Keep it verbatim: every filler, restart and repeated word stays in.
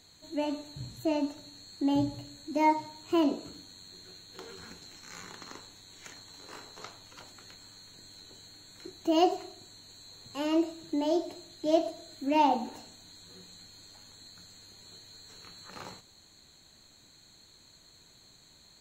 Red said, "Make the hen." Ted and make it red.